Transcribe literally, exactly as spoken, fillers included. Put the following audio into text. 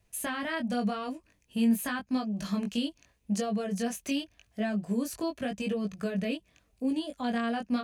सारा दबाउ, हिंसात्मक धम्की, जबरजस्ती र घुसको प्रतिरोध गर्दै उनी अदालतमा